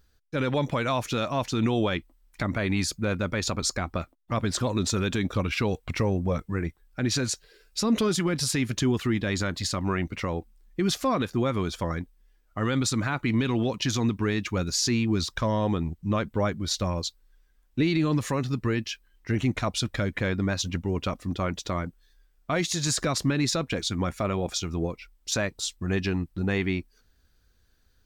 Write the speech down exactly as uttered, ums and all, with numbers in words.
And at one point after after the Norway campaign, he's they're, they're based up at Scapa, up in Scotland, so they're doing kind of short patrol work, really. And he says, sometimes we went to sea for two or three days anti-submarine patrol. It was fun if the weather was fine. I remember some happy middle watches on the bridge where the sea was calm and night bright with stars. Leaning on the front of the bridge, drinking cups of cocoa the messenger brought up from time to time. I used to discuss many subjects with my fellow officer of the watch. Sex, religion, the Navy.